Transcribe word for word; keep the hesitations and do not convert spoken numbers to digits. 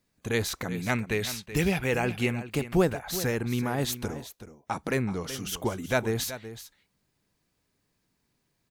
Tres caminantes, debe haber alguien que pueda ser mi maestro. Aprendo sus cualidades